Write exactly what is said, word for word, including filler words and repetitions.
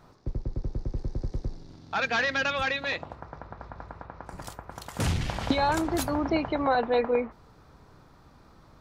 अरे गाड़ी मैडम गाड़ी में यार मुझे दूर देख के मार रहा है कोई।